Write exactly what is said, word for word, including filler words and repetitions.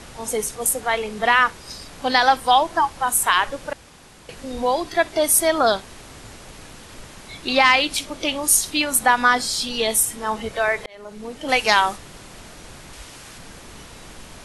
Não sei se você vai lembrar, quando ela volta ao passado pra com outra tecelã. E aí, tipo, tem os fios da magia, assim, ao redor dela. Muito legal.